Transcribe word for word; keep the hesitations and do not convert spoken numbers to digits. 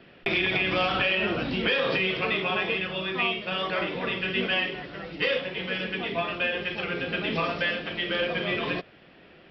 fifty, fifty, fifty, fifty, fifty, fifty, fifty, fifty, fifty, fifty,